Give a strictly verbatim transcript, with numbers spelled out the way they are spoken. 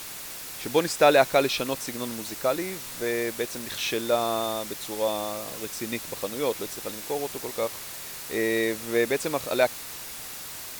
שבו ניסתה להקה לשנות סגנון מוזיקלי, ובעצם נכשלה בצורה רצינית בחנויות, לא הצליחה למכור אותו כל כך, ובעצם הלהקה